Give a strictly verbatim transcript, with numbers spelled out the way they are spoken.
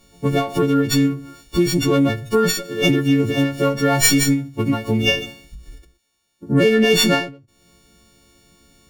Without further ado, please enjoy my first interview of N F L Draft Season with Michael Miller. Raider Nation.